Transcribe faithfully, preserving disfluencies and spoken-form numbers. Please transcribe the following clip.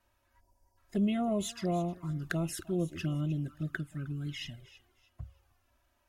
The murals draw on the Gospel of John and the Book of Revelation.